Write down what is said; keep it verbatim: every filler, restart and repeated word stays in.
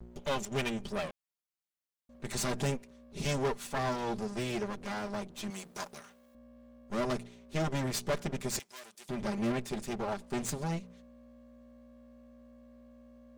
of winning players. Because I think he would follow the lead of a guy like Jimmy Butler. Well, like, he would be respected because he brought a different dynamic to the table offensively.